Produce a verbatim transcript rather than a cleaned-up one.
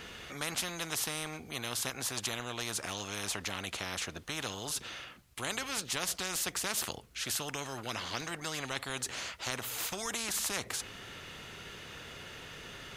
mentioned in the same, you know, sentences generally as Elvis or Johnny Cash or the Beatles, Brenda was just as successful. She sold over one hundred million records, had forty-six